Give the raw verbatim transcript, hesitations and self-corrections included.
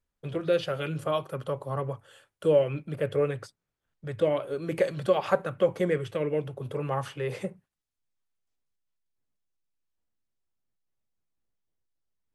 الكنترول ده شغالين فيها اكتر بتوع كهرباء، بتوع ميكاترونكس، بتوع ميكا... بتوع حتى بتوع كيمياء بيشتغلوا برضه كنترول، ما اعرفش ليه.